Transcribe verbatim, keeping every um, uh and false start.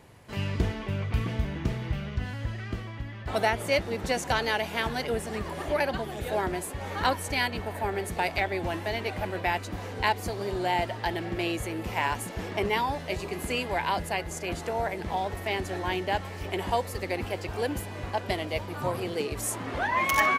Well, that's it. We've just gotten out of Hamlet. It was an incredible performance, outstanding performance by everyone. Benedict Cumberbatch absolutely led an amazing cast. And now, as you can see, we're outside the stage door and all the fans are lined up in hopes that they're going to catch a glimpse of Benedict before he leaves.